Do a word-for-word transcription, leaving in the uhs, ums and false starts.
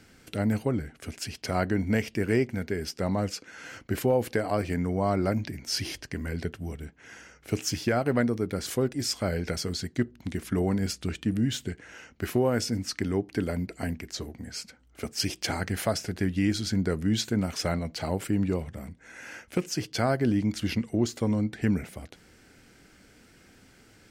Deine Rolle. vierzig Tage und Nächte regnete es damals, bevor auf der Arche Noah Land in Sicht gemeldet wurde. vierzig Jahre wanderte das Volk Israel, das aus Ägypten geflohen ist, durch die Wüste, bevor es ins gelobte Land eingezogen ist. vierzig Tage fastete Jesus in der Wüste nach seiner Taufe im Jordan. vierzig Tage liegen zwischen Ostern und Himmelfahrt.